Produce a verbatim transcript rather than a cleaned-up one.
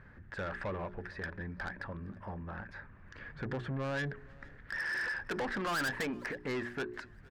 uh, follow-up obviously had an impact on, on that. So bottom line? The bottom line, I think, is that